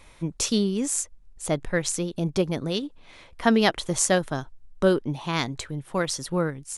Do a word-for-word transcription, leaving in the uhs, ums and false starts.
"Tease," said Percy indignantly, coming up to the sofa, boat in hand, to enforce his words.